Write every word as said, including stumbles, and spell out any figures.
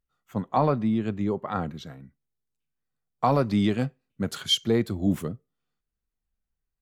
van alle dieren die op aarde zijn. Alle dieren met gespleten hoeven,